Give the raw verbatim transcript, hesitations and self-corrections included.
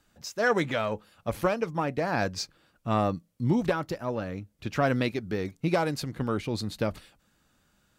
There we go. A friend of my dad's um, moved out to L A to try to make it big. He got in some commercials and stuff.